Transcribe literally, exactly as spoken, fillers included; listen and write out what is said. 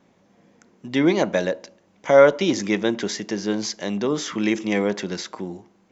during a ballot priority is given to citizens and those who live nearer to the school